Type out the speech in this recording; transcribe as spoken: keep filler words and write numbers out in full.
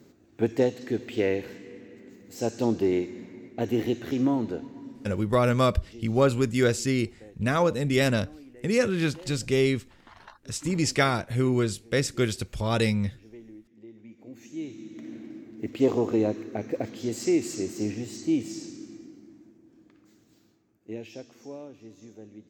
Peut-être que Pierre s'attendait à des réprimandes. And we brought him up. He was with U S C, now with Indiana. Indiana just, just gave Stevie Scott, who was basically just applauding. Et Pierre aurait acquiescé, c'est justice. Et à chaque fois, Jésus va lui